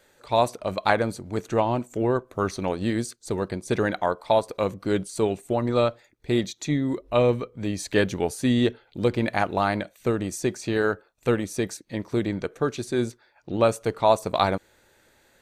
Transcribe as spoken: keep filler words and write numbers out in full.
Cost of items withdrawn for personal use. So we're considering our cost of goods sold formula, page two of the Schedule C, looking at line thirty-six here, thirty-six including the purchases, less the cost of items